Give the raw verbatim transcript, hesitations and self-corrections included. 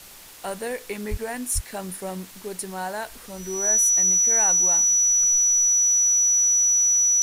Other immigrants come from Guatemala, Honduras, and Nicaragua.